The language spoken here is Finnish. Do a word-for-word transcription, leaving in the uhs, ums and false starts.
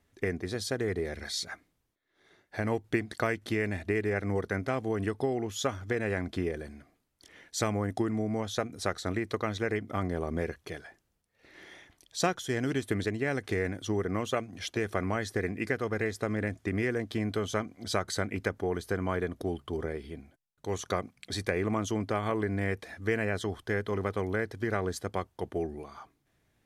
entisessä D D R:ssä. Hän oppi kaikkien D D R-nuorten tavoin jo koulussa venäjän kielen, samoin kuin muun muassa Saksan liittokansleri Angela Merkel. Saksojen yhdistymisen jälkeen suurin osa Stefan Meisterin ikätovereista menetti mielenkiintonsa Saksan itäpuolisten maiden kulttuureihin, koska sitä ilmansuuntaa hallinneet Venäjä-suhteet olivat olleet virallista pakkopullaa.